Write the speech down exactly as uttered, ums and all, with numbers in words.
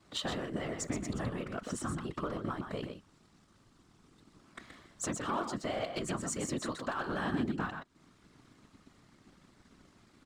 show that they're experiencing low mood, but for some people it might be. So part of it is obviously, as we talked about, learning about